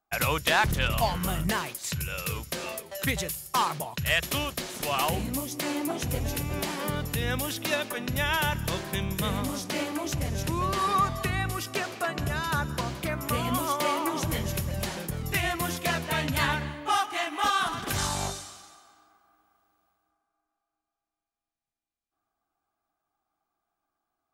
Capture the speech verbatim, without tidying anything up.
Aerodactyl. Omanyte. Slowpoke. Fidget Arbok. É tudo, pessoal. Temos, temos, temos que apanhar. Temos que apanhar Pokémon. Temos, temos, temos que apanhar. Uh, temos que apanhar Pokémon. Temos, temos, temos que apanhar. Temos que apanhar Pokémon.